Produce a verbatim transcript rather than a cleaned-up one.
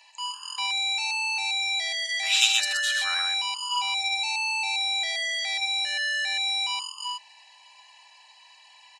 hate nursery rhyme.